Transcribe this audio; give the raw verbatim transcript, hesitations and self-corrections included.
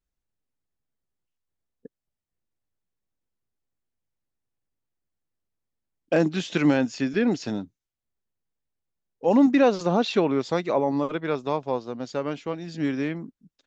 Endüstri mühendisi değil mi senin? Onun biraz daha şey oluyor sanki, alanları biraz daha fazla. Mesela ben şu an İzmir'deyim.